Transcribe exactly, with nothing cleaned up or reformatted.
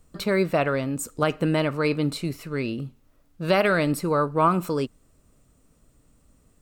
military veterans, like the men of Raven two three, veterans who are wrongfully